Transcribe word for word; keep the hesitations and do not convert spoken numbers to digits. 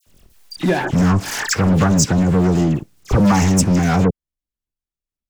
Yeah. You know, because I'm abundance. I never really put my hands in my other